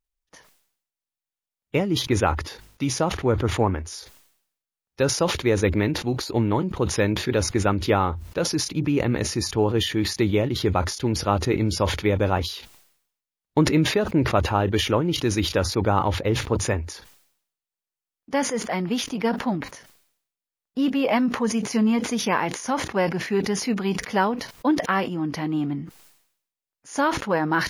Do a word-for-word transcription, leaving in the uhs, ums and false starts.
Ehrlich gesagt, die Software-Performance. Das Software-Segment wuchs um neun Prozent für das Gesamtjahr, das ist I B M's historisch höchste jährliche Wachstumsrate im Softwarebereich. Und im vierten Quartal beschleunigte sich das sogar auf elf Prozent. Das ist ein wichtiger Punkt. I B M positioniert sich ja als softwaregeführtes Hybrid-Cloud- und A I-Unternehmen. Software macht